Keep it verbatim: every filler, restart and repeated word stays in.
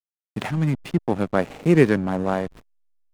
Yet how many people have I hated in my life?